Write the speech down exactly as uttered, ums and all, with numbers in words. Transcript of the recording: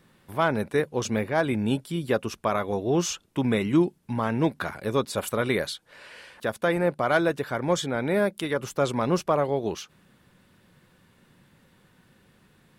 βάνεται ως μεγάλη νίκη για τους παραγωγούς του μελιού Μανούκα, εδώ της Αυστραλίας. Και αυτά είναι παράλληλα και χαρμόσυνα νέα και για τους Τασμανούς παραγωγούς.